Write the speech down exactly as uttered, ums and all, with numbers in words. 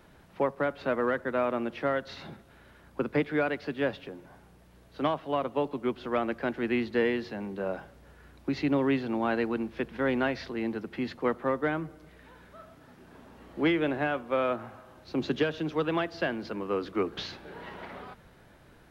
Four Preps have a record out on the charts with a patriotic suggestion. It's an awful lot of vocal groups around the country these days, and uh, we see no reason why they wouldn't fit very nicely into the Peace Corps program. We even have uh, some suggestions where they might send some of those groups.